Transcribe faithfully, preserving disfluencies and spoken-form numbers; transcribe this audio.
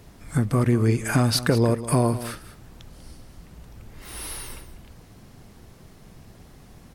Our body we ask a lot of.